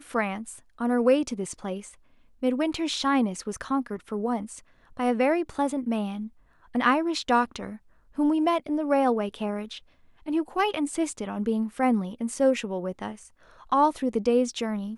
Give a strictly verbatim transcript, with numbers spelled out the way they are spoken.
France, on her way to this place, Midwinter's shyness was conquered for once by a very pleasant man, an Irish doctor, whom we met in the railway carriage, and who quite insisted on being friendly and sociable with us all through the day's journey.